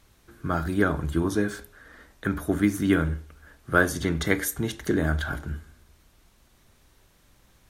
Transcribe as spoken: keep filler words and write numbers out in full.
Maria und Josef improvisieren, weil sie den Text nicht gelernt hatten.